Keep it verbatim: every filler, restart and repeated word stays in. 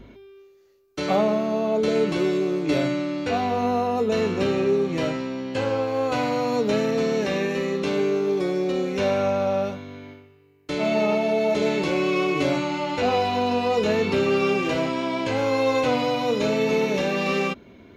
Alleluia, alleluia, alleluia. Alleluia, alleluia, alleluia.